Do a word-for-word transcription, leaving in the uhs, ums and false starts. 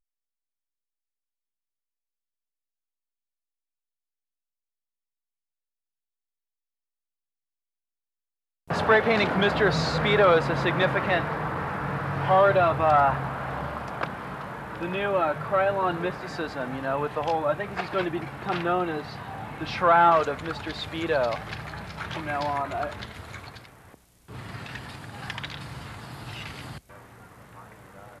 Spray painting Mister Speedo is a significant part of uh, the new uh, Krylon mysticism, you know, with the whole, I think this is going to become known as the Shroud of Mister Speedo from now on. I,